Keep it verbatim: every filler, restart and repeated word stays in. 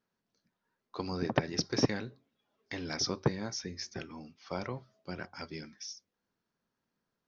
Como detalle especial, en la azotea se instaló un faro para aviones.